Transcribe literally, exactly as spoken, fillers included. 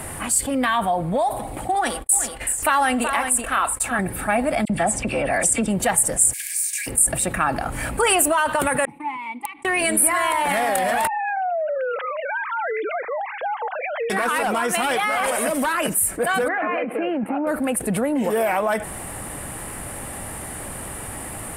S K novel Wolf Point, following the ex-cop turned private investigator seeking justice in the streets of Chicago. Please welcome our good friend, Doctor Ian Smith. Hey, hey. That's a nice hype. Yes. Right. right. No, we're a good team. Teamwork makes the dream work. Yeah, I like